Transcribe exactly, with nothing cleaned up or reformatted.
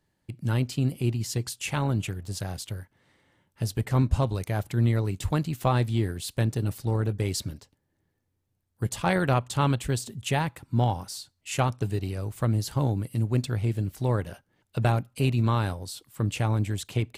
nineteen eighty-six Challenger disaster has become public after nearly twenty-five years spent in a Florida basement. Retired optometrist Jack Moss shot the video from his home in Winter Haven, Florida, about eighty miles from Challenger's Cape